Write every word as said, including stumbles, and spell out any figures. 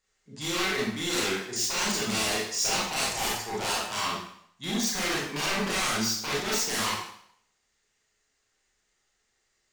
Gear and Beer is sponsored by Southpaw Tactical dot com. Use code MODERNBRONZE for a discount.